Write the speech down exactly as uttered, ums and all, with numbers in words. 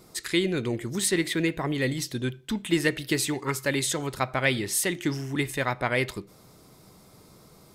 Screen, donc vous sélectionnez parmi la liste de toutes les applications installées sur votre appareil celle que vous voulez faire apparaître